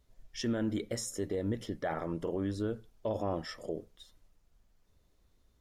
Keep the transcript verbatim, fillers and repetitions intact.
Schimmern die Äste der Mitteldarmdrüse orangerot.